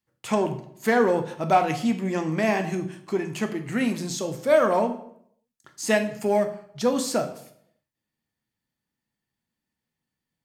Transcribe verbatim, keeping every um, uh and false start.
told Pharaoh about a Hebrew young man who could interpret dreams. And so Pharaoh sent for Joseph.